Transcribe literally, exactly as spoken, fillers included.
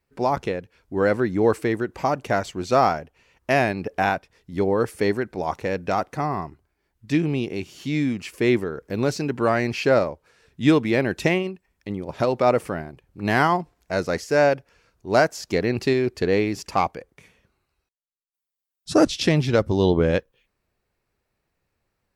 Blockhead wherever your favorite podcasts reside and at your favorite blockhead dot com. Do me a huge favor and listen to Brian's show. You'll be entertained and you'll help out a friend. Now, as I said, let's get into today's topic. So let's change it up a little bit.